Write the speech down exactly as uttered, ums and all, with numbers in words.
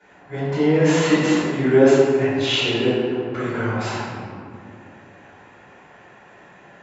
Reindeer sit in grass and shaded playgrounds.